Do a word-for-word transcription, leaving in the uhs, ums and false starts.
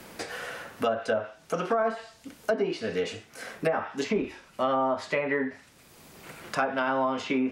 But uh, for the price, a decent addition. Now, the sheath. Uh, standard type nylon sheath.